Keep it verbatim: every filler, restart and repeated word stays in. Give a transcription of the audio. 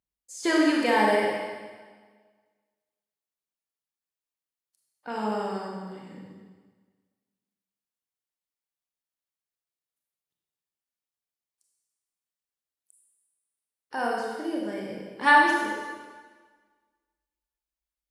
Still, you got it. Oh, man. Oh, it's pretty late. How was it?